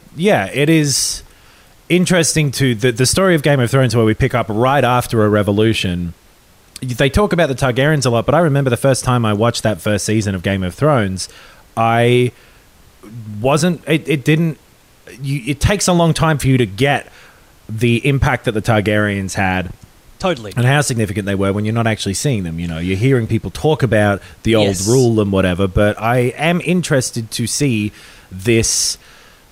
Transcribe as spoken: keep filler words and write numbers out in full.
yeah, it is interesting to the, the story of Game of Thrones, where we pick up right after a revolution. They talk about the Targaryens a lot, but I remember the first time I watched that first season of Game of Thrones, I wasn't, it, it didn't, you, it takes a long time for you to get the impact that the Targaryens had. Totally. And how significant they were when you're not actually seeing them. You know, you're hearing people talk about the old yes. rule and whatever, but I am interested to see this